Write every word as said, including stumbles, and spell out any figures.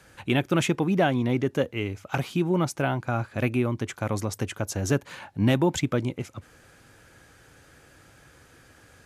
Jinak to naše povídání najdete i v archivu na stránkách region tečka rozhlas tečka cé zet nebo případně i v